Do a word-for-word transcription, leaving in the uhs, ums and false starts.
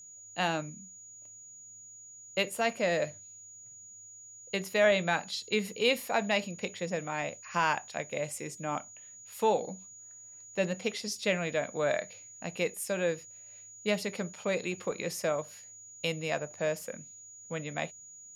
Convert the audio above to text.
um, it's like a, it's very much, if, if I'm making pictures and my heart, I guess, is not full, then the pictures generally don't work. Like it's sort of, you have to completely put yourself in the other person when you make.